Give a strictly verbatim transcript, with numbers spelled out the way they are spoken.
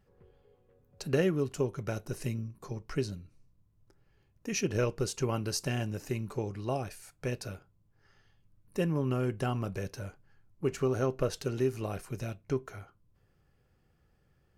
Today we'll talk about the thing called prison. This should help us to understand the thing called life better. Then we'll know Dhamma better, which will help us to live life without dukkha.